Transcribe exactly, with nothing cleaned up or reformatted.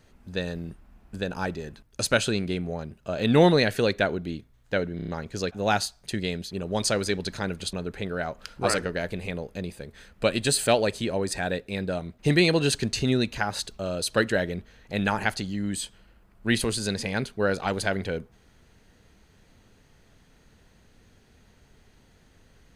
than than I did, especially in game one. Uh, and normally I feel like that would be that would be mine, because like the last two games, you know, once I was able to kind of just another pinger out, I was right. like, okay, I can handle anything. But it just felt like he always had it, and um, him being able to just continually cast uh, Sprite Dragon and not have to use resources in his hand, whereas I was having to